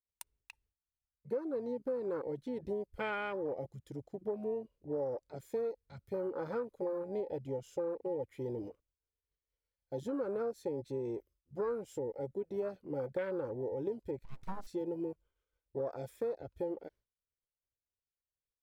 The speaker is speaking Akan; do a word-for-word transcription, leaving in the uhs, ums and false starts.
Ghana ni bɛn na ɔgye din paa wɔ akuturukubɔ mu wɔ afe apem ahankron ne aduoson nwɔtwe no mu. Azuma Nelson gye bronze agudeɛ ma Ghana wɔ Olympic asie no mu wɔ afe apem